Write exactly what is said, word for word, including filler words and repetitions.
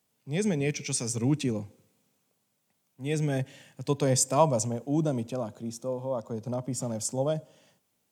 Nie sme niečo, čo sa zrútilo. Nie sme, toto je stavba, sme údami tela Kristovho, ako je to napísané v slove.